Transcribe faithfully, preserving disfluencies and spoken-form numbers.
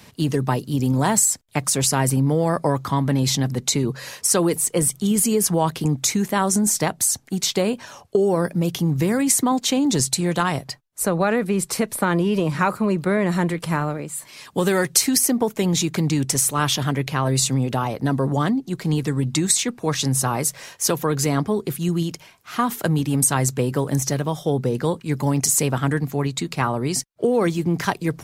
either by eating less, exercising more, or a combination of the two. So it's as easy as walking two thousand steps each day or making very small changes to your diet. So what are these tips on eating? How can we burn one hundred calories? Well, there are two simple things you can do to slash one hundred calories from your diet. Number one, you can either reduce your portion size. So, for example, if you eat half a medium-sized bagel instead of a whole bagel, you're going to save one hundred forty-two calories. Or you can cut your